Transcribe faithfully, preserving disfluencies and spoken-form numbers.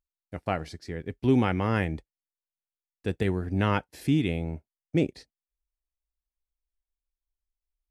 you know, five or six years, it blew my mind that they were not feeding meat.